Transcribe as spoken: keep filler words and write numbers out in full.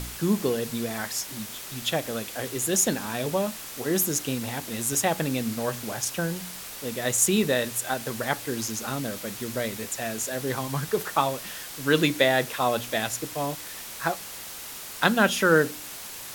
Google it, you ask, you, you check it, like, is this in Iowa? Where is this game happening? Is this happening in Northwestern? Like, I see that it's, uh, the Raptors is on there, but you're right, it has every hallmark of college, really bad college basketball. How, I'm not sure